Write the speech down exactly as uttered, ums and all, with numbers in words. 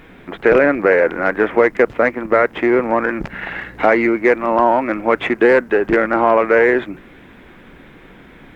I'm still in bed, and I just wake up thinking about you and wondering how you were getting along and what you did uh, during the holidays. And